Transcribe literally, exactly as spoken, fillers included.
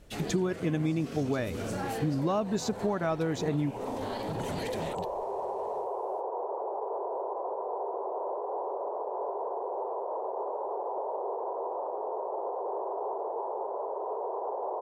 to it in a meaningful way. You love to support others, and you